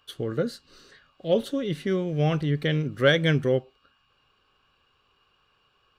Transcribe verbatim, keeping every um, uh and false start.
folders. Also, if you want, you can drag and drop